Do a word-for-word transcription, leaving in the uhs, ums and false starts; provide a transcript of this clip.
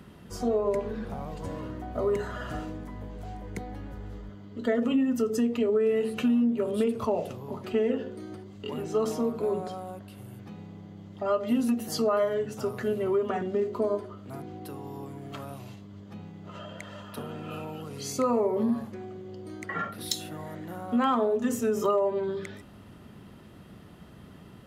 So I will, you can even use it to take away, clean your makeup, okay? It's also good. I've used it twice to clean away my makeup. So now this is um